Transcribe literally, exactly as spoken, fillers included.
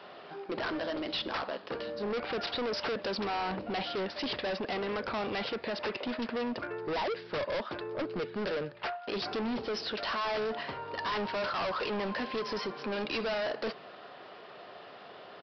mit anderen Menschen arbeitet. Also mir gefällt es besonders gut, dass man neue Sichtweisen einnehmen kann, neue Perspektiven gewinnt. Live vor Ort und mittendrin. Ich genieße es total, einfach auch in einem Café zu sitzen und über das